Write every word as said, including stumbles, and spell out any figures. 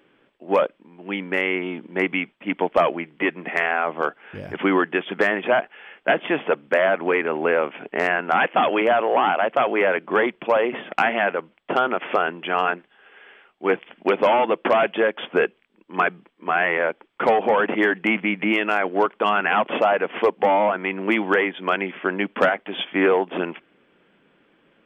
what we may, maybe people thought we didn't have, or yeah. if we were disadvantaged. That, that's just a bad way to live. And I thought we had a lot. I thought we had a great place. I had a ton of fun, John, with with all the projects that my my uh, cohort here, D V D, and I worked on outside of football. I mean, we raised money for new practice fields and